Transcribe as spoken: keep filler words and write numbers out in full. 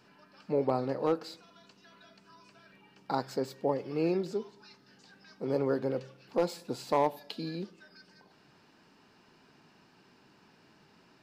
mobile networks, access point names, and then we're going to press the soft key